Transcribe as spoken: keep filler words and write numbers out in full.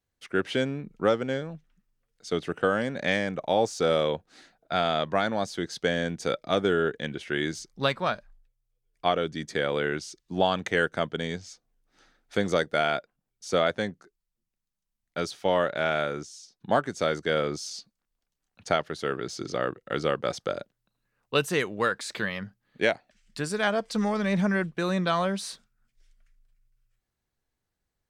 subscription revenue, so it's recurring, and also uh, Brian wants to expand to other industries. Like what? Auto detailers, lawn care companies, things like that. So I think as far as market size goes, Tap for Service is our, is our best bet. Let's say it works, Kareem. Yeah. Does it add up to more than eight hundred billion dollars?